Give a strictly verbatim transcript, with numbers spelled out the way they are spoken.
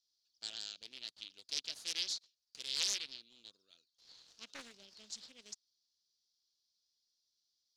para venir aquí. Lo que hay que hacer es creer en el mundo rural. Ha pedido al consejero de